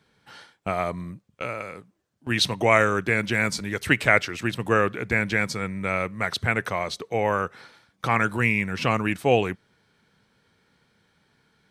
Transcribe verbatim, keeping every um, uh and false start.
um, uh, Reese McGuire or Dan Jansen. You got three catchers: Reese McGuire, Dan Jansen, and uh, Max Pentecost, or Connor Green or Sean Reed Foley.